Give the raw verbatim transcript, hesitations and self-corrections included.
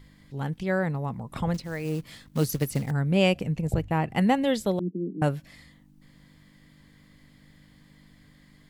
lengthier and a lot more commentary. Most of it's in Aramaic and things like that. And then there's the of